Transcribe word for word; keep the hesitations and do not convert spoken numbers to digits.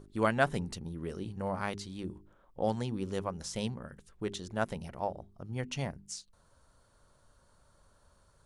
You are nothing to me, really, nor I to you. Only we live on the same earth, which is nothing at all, a mere chance.